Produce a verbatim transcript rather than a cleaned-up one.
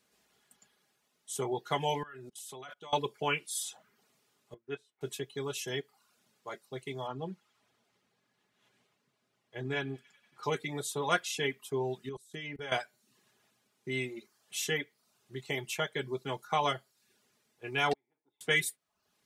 So we'll come over and select all the points of this particular shape by clicking on them. And then clicking the Select Shape tool, you'll see that the shape became checkered with no color. And now we hit the space